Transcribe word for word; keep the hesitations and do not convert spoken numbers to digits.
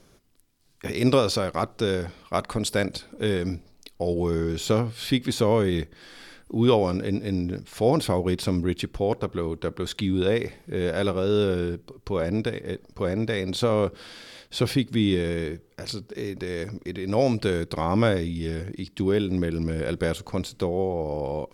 ændrede sig ret, øh, ret konstant. Øh, og øh, så fik vi så øh, udover en, en forhåndsfavorit som Richie Porte, der blev, der blev skivet af øh, allerede øh, på, anden dag, på anden dagen, så, så fik vi øh, altså et, øh, et enormt øh, drama i, øh, i duellen mellem øh, Alberto Contador og,